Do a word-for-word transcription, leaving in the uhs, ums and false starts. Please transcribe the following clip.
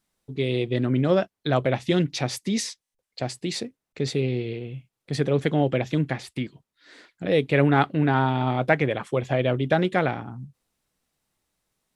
que denominó la operación Chastise, Chastise que, se, que se traduce como operación Castigo, ¿vale? Que era un una ataque de la Fuerza Aérea Británica, la,